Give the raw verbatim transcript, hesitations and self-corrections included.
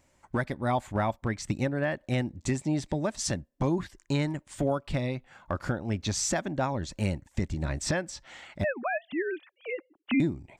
Wreck-It Ralph, Ralph Breaks the Internet, and Disney's Maleficent, both in four K, are currently just seven dollars and fifty-nine cents. And last year's hit, June,